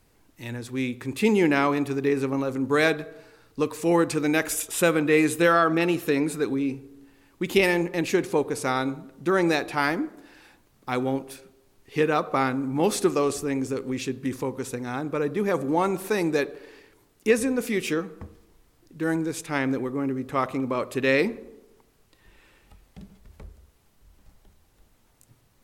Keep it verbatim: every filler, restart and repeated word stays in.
And as we continue now into the days of unleavened bread, look forward to the next seven days, there are many things that we we can and should focus on during that time. I won't hit up on most of those things that we should be focusing on, but I do have one thing that is in the future during this time that we're going to be talking about today.